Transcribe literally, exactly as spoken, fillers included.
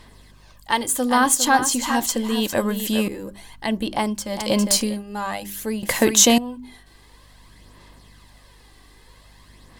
And it's the last it's the chance last you have to leave have to a review a, and be entered, entered into my free coaching. Free